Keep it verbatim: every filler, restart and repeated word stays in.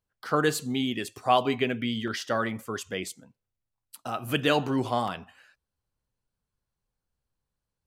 Curtis Mead is probably going to be your starting first baseman. Uh, Vidal Brujan.